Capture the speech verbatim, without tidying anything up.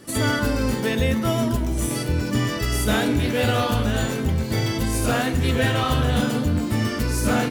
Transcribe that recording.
Veledos, San di Verona, San di Verona.